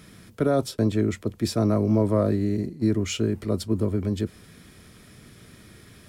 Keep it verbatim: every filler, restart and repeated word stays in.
prac. Będzie już podpisana umowa i, i ruszy plac budowy. Będzie